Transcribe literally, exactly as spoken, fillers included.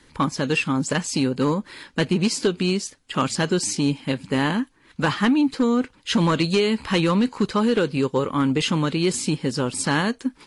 پانصد و شانزده سی و دو و دویست و بیست چهارصد و سی هفده و همینطور شماره پیام کوتاه رادیو قرآن به شماره سی هزار و صد